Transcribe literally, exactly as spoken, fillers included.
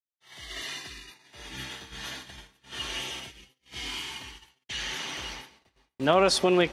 Notice when we